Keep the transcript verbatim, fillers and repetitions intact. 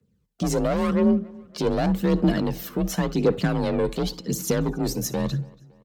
Diese Neuerung, die den Landwirten eine frühzeitige Planung ermöglicht, ist sehr begrüßenswert.